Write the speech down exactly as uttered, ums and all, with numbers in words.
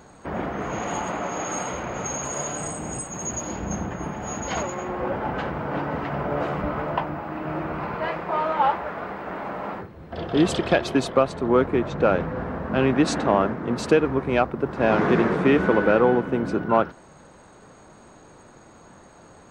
I used to catch this bus to work each day, only this time, instead of looking up at the town and getting fearful about all the things that might